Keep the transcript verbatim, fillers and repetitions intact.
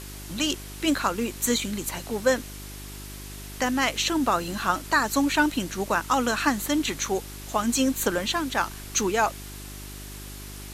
力，并考虑咨询理财顾问。丹麦圣保银行大宗商品主管奥勒汉森指出，黄金此轮上涨主要